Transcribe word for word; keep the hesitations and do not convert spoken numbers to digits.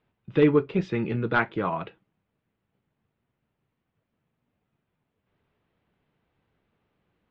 They were kissing in the backyard.